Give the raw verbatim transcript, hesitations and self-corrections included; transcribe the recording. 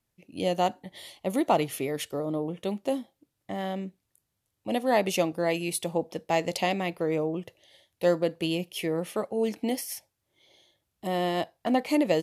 yeah, that everybody fears growing old, don't they? Um, whenever I was younger, I used to hope that by the time I grew old, there would be a cure for oldness. Uh, and there kind of is.